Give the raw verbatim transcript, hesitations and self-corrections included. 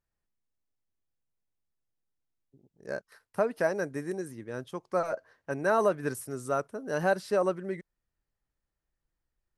Ya, tabii ki aynen dediğiniz gibi yani çok da yani ne alabilirsiniz zaten? Yani her şeyi alabilme